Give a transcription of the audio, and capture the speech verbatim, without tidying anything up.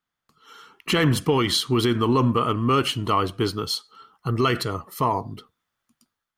James Boyce was in the lumber and merchandise business, and later farmed.